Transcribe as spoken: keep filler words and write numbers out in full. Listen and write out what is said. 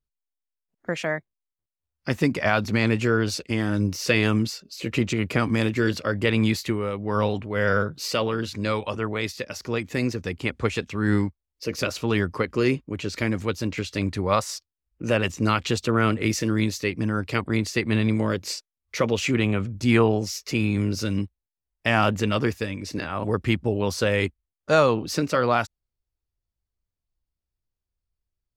For sure. I think ads managers and S A Ms, strategic account managers, are getting used to a world where sellers know other ways to escalate things if they can't push it through successfully or quickly, which is kind of what's interesting to us, that it's not just around A S I N reinstatement or account reinstatement anymore. It's troubleshooting of deals, teams, and ads and other things now, where people will say, oh, since our last